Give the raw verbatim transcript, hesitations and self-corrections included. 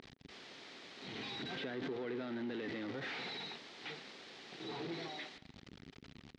चाय पकौड़े का आनंद लेते हैं फिर।